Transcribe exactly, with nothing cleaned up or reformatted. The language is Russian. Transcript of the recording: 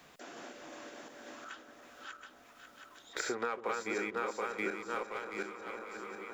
Цена победы.